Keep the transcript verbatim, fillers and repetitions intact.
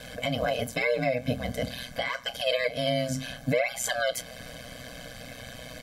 Anyway, it's very, very pigmented. The applicator is very similar to